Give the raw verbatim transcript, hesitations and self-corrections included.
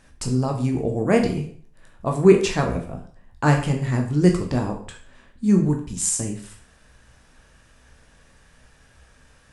to love you already, of which, however, I can have little doubt, you would be safe.